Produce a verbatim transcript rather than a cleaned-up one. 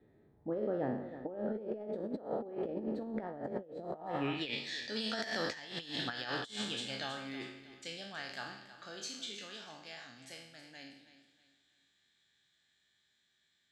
每一個人，無論佢哋嘅種族背景、宗教或者佢哋所講嘅語言，都應該得到體面同埋有尊嚴嘅待遇。正因為咁，佢簽署咗一項嘅行政命令。